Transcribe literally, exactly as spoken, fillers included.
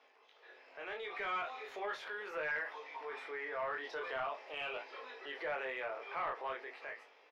And then you've got four screws there, which we already took out, and you've got a uh, power plug that connects